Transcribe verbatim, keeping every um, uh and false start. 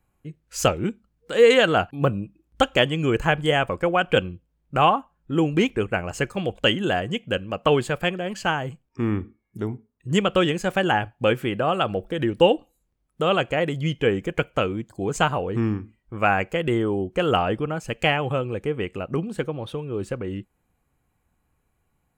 xử. Ý là mình, tất cả những người tham gia vào cái quá trình đó luôn biết được rằng là sẽ có một tỷ lệ nhất định mà tôi sẽ phán đoán sai. Ừ, đúng. Nhưng mà tôi vẫn sẽ phải làm, bởi vì đó là một cái điều tốt. Đó là cái để duy trì cái trật tự của xã hội. Ừ. Và cái điều, cái lợi của nó sẽ cao hơn là cái việc là đúng sẽ có một số người sẽ bị